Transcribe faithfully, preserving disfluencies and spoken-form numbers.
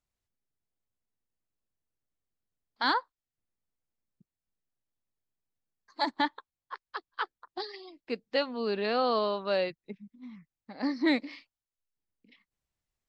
हाँ। कितने बुरे हो भाई।